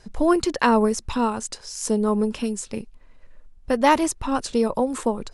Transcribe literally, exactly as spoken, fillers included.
Appointed hours passed, Sir Norman Kingsley, but that is partly your own fault,